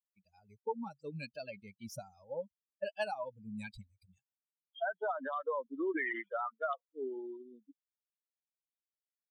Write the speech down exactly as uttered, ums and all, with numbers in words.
ဒါလေပုံမှန်သုံးနဲ့တက်လိုက်တဲ့ကိစ္စရောအဲ့အဲ့ဒါရောဘယ်လိုများထင်လဲခင်ဗျအဲ့ဒါကြတော့သူတို့တွေဒါကဟို